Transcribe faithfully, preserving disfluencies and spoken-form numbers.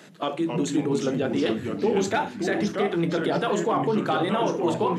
आपकी दूसरी डोज लग जाती है तो उसका सर्टिफिकेट निकल के आता है, उसको आपको निकाल लेना और उसको